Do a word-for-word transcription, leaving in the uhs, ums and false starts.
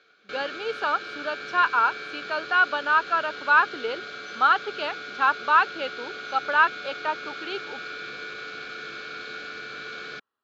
गर्मीसँ सुरक्षा आ शीतलता बना कऽ रखबाक लेल माथकेँ झाँपबाक हेतु कपड़ाक एकटा टुकड़ीक